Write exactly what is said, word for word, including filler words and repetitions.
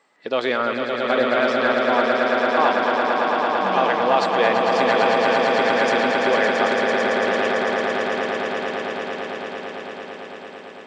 Ja tosiaan välipäivässä näitä vaan aamu. Auringon laskuja ja sitten sinä lähdetään sitten käsitellä puolilta.